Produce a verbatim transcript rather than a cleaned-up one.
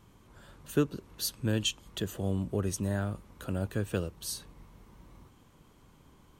Philips merged to form what is now ConocoPhillips.